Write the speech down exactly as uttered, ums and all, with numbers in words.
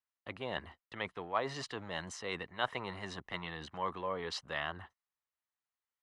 Again, to make the wisest of men say that nothing in his opinion is more glorious than